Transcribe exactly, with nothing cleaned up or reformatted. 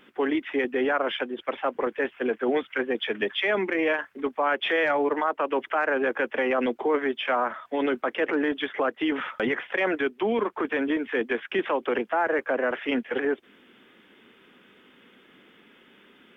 poliție de iarăși a dispersat protestele pe unsprezece decembrie. După aceea a urmat adoptarea de către Ianucovici a unui pachet legislativ extrem de dur, cu tendințe deschise autoritare, care ar fi interzis